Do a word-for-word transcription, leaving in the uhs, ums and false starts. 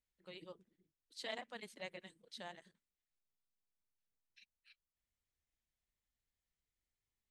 Luego dijo, escuchara pareciera que no escuchara.